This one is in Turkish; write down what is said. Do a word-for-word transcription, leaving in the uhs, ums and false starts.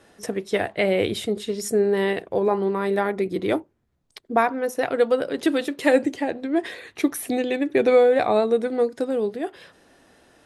Tabii ki e, işin içerisine olan onaylar da giriyor. Ben mesela arabada açıp açıp kendi kendime çok sinirlenip ya da böyle ağladığım noktalar oluyor.